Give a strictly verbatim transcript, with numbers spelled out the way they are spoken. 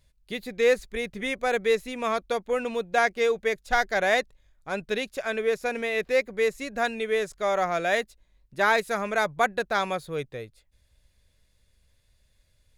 किछु देश पृथ्वी पर बेसी महत्वपूर्ण मुद्दाकेँ उपेक्षा करैत अन्तरिक्ष अन्वेषणमे एतेक बेसी धन निवेश कऽ रहल अछि जाहिसँ हमरा बड्ड तामस होइत अछि।